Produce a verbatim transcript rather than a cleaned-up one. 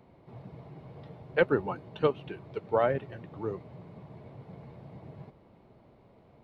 Everyone toasted the bride and groom.